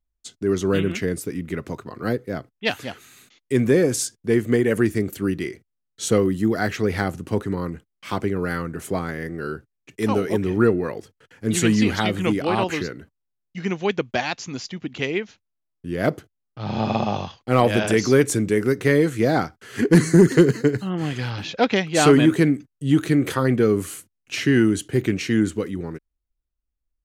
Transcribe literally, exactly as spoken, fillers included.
there was a random mm-hmm. chance that you'd get a Pokemon, right? Yeah. Yeah, yeah. In this, they've made everything three D. So you actually have the Pokemon hopping around or flying or in oh, the okay. in the real world. And you so you see, have so you the option. Those, you can avoid the bats in the stupid cave? Yep. Oh, and all yes. the Diglets in Diglett Cave, yeah. Oh my gosh. Okay, yeah. So I'm you in. can you can kind of choose, pick and choose what you want to do.